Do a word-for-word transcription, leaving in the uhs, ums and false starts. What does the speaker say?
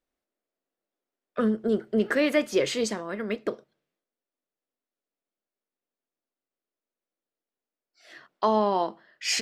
嗯，你你可以再解释一下吗？我有点没懂。哦，